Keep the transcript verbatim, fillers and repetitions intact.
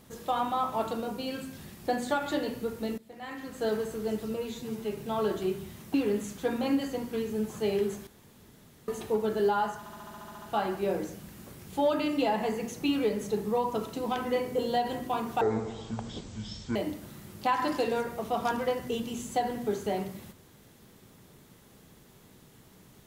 pharma, automobiles, construction equipment, financial services, information technology experienced tremendous increase in sales over the last five years. Ford India has experienced a growth of two hundred eleven point five percent, Caterpillar of one hundred eighty-seven percent,